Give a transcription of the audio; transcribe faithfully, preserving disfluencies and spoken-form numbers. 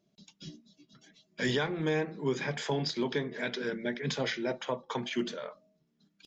A young man with headphones looking at a Macintosh laptop computer.